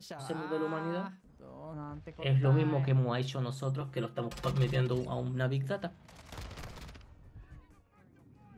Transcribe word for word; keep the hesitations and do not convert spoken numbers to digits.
hacemos de la humanidad. Es lo mismo que hemos hecho nosotros, que lo estamos metiendo a una Big Data.